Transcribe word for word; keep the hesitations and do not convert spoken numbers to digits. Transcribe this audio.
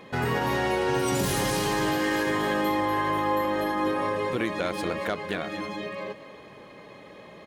Berita selengkapnya.